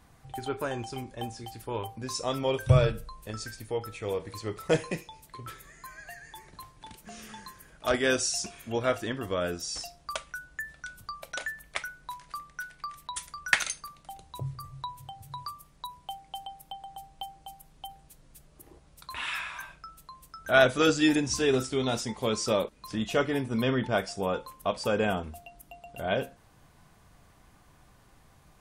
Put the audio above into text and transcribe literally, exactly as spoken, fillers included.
Because we're playing some N sixty-four. This unmodified N sixty-four controller, because we're playing... I guess we'll have to improvise. Alright, for those of you who didn't see, let's do it nice and close up. So you chuck it into the memory pack slot, upside down. Alright?